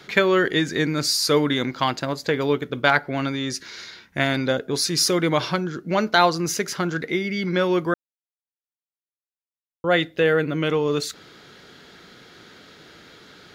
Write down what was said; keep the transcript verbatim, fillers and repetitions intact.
killer is in the sodium content. Let's take a look at the back one of these, and uh, you'll see sodium one thousand six hundred eighty milligrams right there in the middle of the